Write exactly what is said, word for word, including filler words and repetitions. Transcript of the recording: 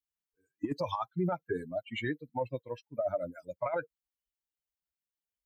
je to háklivá téma, čiže je to možno trošku na hrane, ale práve